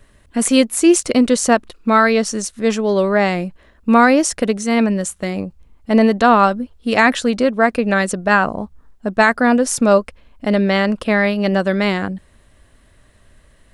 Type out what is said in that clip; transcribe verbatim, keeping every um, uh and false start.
As he had ceased to intercept Marius's visual array, Marius could examine this thing, and in the daub he actually did recognize a battle, a background of smoke, and a man carrying another man.